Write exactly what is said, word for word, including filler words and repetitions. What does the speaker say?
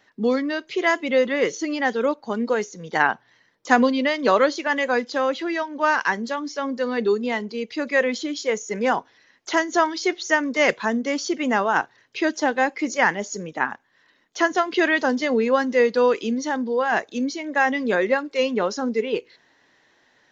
몰누피라비르를 승인하도록 권고했습니다. 자문위는 여러 시간에 걸쳐 효용과 안정성 등을 논의한 뒤 표결을 실시했으며 찬성 십삼 대 반대 십이 나와 표차가 크지 않았습니다. 찬성표를 던진 의원들도 임산부와 임신 가능 연령대인 여성들이